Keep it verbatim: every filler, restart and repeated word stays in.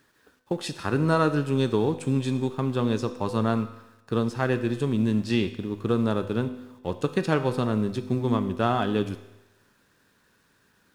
혹시 다른 나라들 중에도 중진국 함정에서 벗어난 그런 사례들이 좀 있는지, 그리고 그런 나라들은 어떻게 잘 벗어났는지 궁금합니다. 알려주